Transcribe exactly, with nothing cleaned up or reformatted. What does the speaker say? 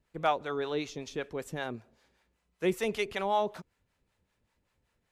about their relationship with him. They think it can all come